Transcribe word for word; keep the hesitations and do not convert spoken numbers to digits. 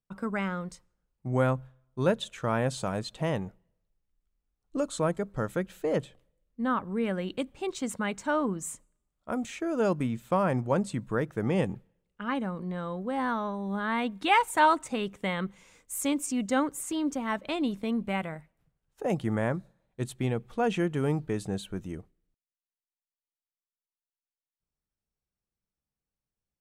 Walk around. Well, let's try a size ten. Looks like a perfect fit. Not really. It pinches my toes. I'm sure they'll be fine once you break them in. I don't know. Well, I guess I'll take them, since you don't seem to have anything better. Thank you, ma'am. It's been a pleasure doing business with you.